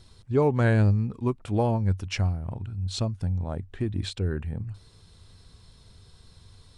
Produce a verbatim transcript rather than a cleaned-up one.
The old man looked long at the child, and something like pity stirred him.